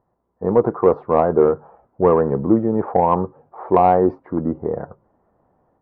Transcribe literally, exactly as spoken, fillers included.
A motocross rider wearing a blue uniform flies through the air.